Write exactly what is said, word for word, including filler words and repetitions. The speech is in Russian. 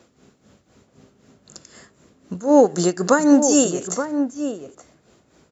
бублик бандит